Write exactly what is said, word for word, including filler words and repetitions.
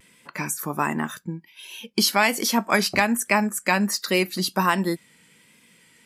Podcast vor Weihnachten. Ich weiß, ich habe euch ganz, ganz, ganz sträflich behandelt.